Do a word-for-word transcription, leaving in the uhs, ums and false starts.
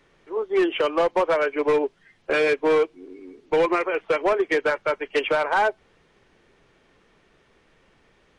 روزی انشالله با توجه به به قول معروف استقبالی که در سطح کشور هست